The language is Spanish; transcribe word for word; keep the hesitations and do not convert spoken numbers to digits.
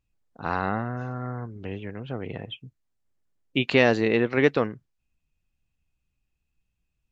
Ah, ve, yo no sabía eso. ¿Y qué hace? ¿El reggaetón?